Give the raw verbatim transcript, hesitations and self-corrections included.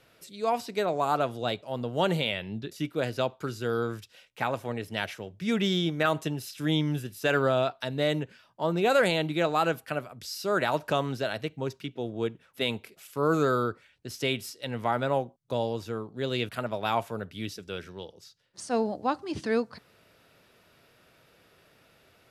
You also get a lot of, like, on the one hand, CEQA has helped preserved California's natural beauty, mountains, streams, et cetera. And then on the other hand, you get a lot of kind of absurd outcomes that I think most people would think further the state's environmental goals or really kind of allow for an abuse of those rules. So walk me through